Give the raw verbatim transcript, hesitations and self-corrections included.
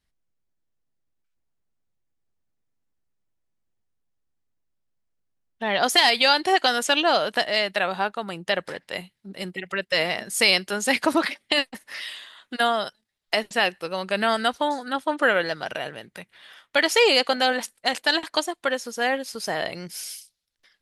Claro, o sea, yo antes de conocerlo ta- eh, trabajaba como intérprete, intérprete, sí, entonces como que no, exacto, como que no, no fue un, no fue un problema realmente. Pero sí, cuando las- están las cosas para suceder, suceden.